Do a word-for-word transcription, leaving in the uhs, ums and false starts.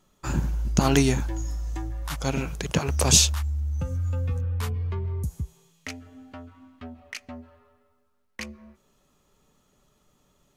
tali ya, agar tidak lepas.